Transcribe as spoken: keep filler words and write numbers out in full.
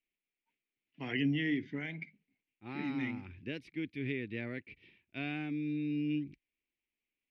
I can hear you, Frank. Good ah, evening. That's good to hear, Derek. Um,